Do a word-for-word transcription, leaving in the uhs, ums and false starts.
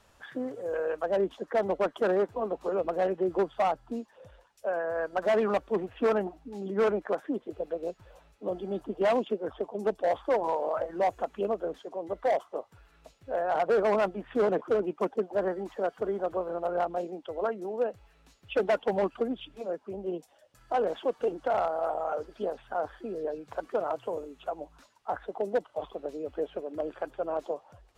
sì, eh, magari cercando qualche record, quello magari dei gol fatti, eh, magari in una posizione migliore in classifica, perché non dimentichiamoci che il secondo posto è lotta pieno per il secondo posto. Eh, aveva un'ambizione, quella di poter andare a vincere a Torino dove non aveva mai vinto con la Juve, ci è andato molto vicino e quindi adesso tenta di piazzarsi il campionato, diciamo, al secondo posto, perché io penso che ormai il campionato